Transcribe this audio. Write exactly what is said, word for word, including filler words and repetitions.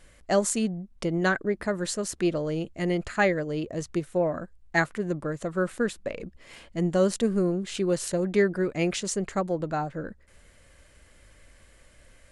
Elsie did not recover so speedily and entirely as before after the birth of her first babe, and those to whom she was so dear grew anxious and troubled about her.